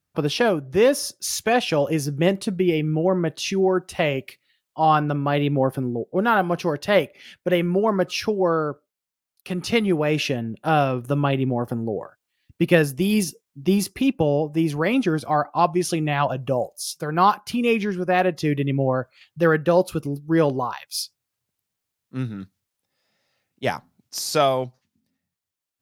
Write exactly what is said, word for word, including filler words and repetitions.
of the show, this special is meant to be a more mature take on the Mighty Morphin lore. Well, not a mature take, but a more mature continuation of the Mighty Morphin lore. Because these these people, these Rangers, are obviously now adults. They're not teenagers with attitude anymore. They're adults with real lives. Mm-hmm. Yeah. So